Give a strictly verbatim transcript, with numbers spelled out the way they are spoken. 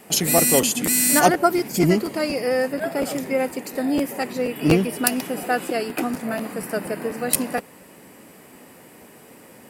naszych wartości. No ale A... powiedzcie, mhm. wy, tutaj, wy tutaj się zbieracie, czy to nie jest tak, że jak mhm. jest manifestacja i kontrmanifestacja, to jest właśnie tak